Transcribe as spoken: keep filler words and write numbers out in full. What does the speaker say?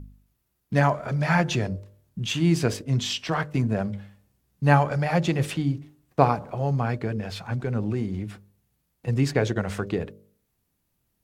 Now imagine Jesus instructing them. Now imagine if he thought, oh my goodness, I'm going to leave, and these guys are going to forget.